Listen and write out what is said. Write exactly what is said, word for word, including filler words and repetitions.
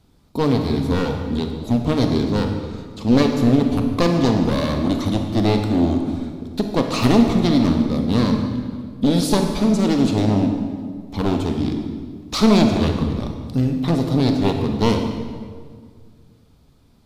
건에 대해서, 이제 공판에 대해서 정말 국민의 법 감정과 우리 가족들의 그 뜻과 다른 판결이 나온다면 일선 판사라도 저희는 바로 저기 탄핵에 들어갈 겁니다. 네. 판사 탄핵에 들어갈 건데